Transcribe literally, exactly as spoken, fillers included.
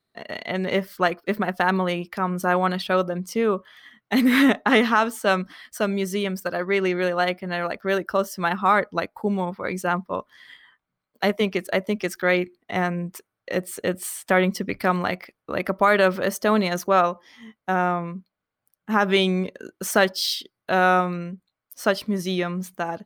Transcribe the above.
and if like if my family comes, I want to show them too. And I have some some museums that I really really like and they're like really close to my heart, like Kumo, for example. I think it's I think it's great, and it's it's starting to become like like a part of Estonia as well. Um, having such um, such museums that